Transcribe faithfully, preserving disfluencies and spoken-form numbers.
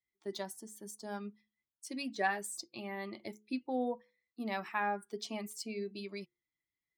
the justice system to be just. And if people, you know, have the chance to be re-